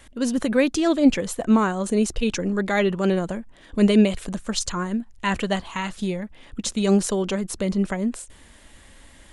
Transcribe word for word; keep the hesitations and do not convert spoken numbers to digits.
It was with a great deal of interest that Myles and his patron regarded one another when they met for the first time after that half year which the young soldier had spent in France.